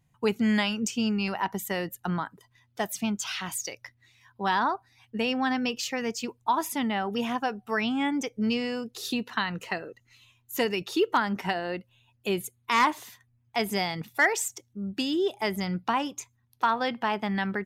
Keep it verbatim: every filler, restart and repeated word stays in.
with nineteen new episodes a month. That's fantastic. Well, they want to make sure that you also know we have a brand new coupon code. So the coupon code is F as in first, B as in bite, followed by the number